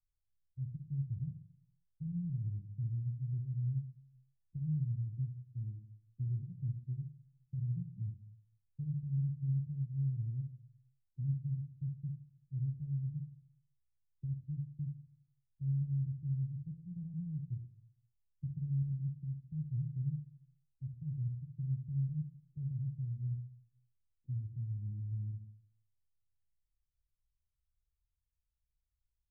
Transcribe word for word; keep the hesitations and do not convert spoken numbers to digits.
Açıkçası kadar önemli geldi. Çünkü biz veterlerin gelmemeli bir e, söylediğine karıştırıp serbest mi? O insanların söyle tarzıyla beraber ben tabii sessiz, evet ayrılık, yapmıştık, eğlendik, izledik, hepsini beraber yaptık. Bitirenler biriktirdikten sonra senin hatta gerçek bir insandan da daha fazla kıymetin olduğunu izlenir.